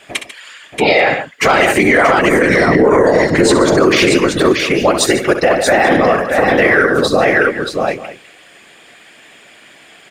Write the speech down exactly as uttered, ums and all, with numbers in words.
Yeah, trying to figure out, trying to figure out where, because there was no shape, there was no shape. Once they put that bag on it, from there, it was like, it was like,